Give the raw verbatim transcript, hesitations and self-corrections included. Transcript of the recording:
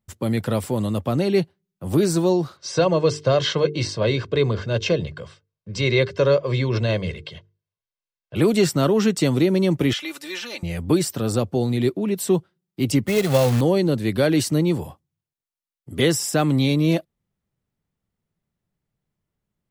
по микрофону на панели, вызвал самого старшего из своих прямых начальников, директора в Южной Америке. Люди снаружи тем временем пришли в движение, быстро заполнили улицу и теперь волной надвигались на него. Без сомнения,